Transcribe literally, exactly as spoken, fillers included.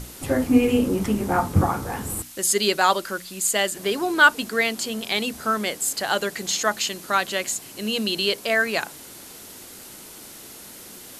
to our community and you think about progress. The City of Albuquerque says they will not be granting any permits to other construction projects in the immediate area.